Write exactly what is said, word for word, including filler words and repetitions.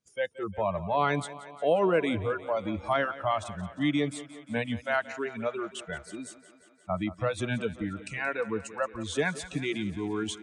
affect their bottom lines, already hurt by the higher cost of ingredients, manufacturing, and other expenses. Uh, the president of Beer Canada, which represents Canadian brewers,